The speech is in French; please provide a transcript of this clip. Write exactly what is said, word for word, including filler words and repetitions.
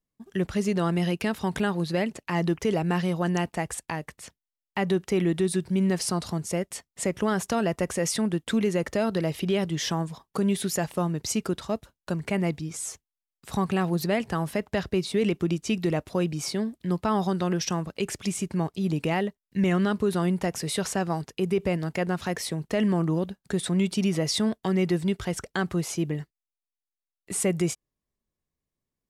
le président américain Franklin Roosevelt a adopté la Marijuana Tax Act. Adoptée le deux août mille neuf cent trente-sept, cette loi instaure la taxation de tous les acteurs de la filière du chanvre, connue sous sa forme psychotrope comme cannabis. Franklin Roosevelt a en fait perpétué les politiques de la prohibition, non pas en rendant le chanvre explicitement illégal, mais en imposant une taxe sur sa vente et des peines en cas d'infraction tellement lourdes que son utilisation en est devenue presque impossible. Cette décision